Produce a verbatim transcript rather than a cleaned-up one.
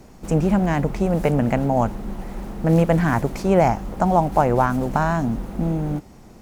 จริงที่ทำงานทุกที่มันเป็นเหมือนกันหมดมันมีปัญหาทุกที่แหละต้องลองปล่อยวางดูบ้างอืม